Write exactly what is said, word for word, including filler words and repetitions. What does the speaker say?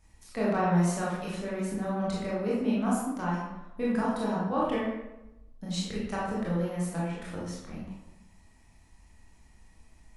Go by myself if there is no one to go with me, mustn't I? We've got to have water." And she picked up the building and started for the spring.